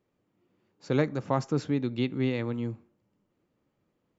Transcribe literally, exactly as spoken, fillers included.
select the fastest way to Gateway Avenue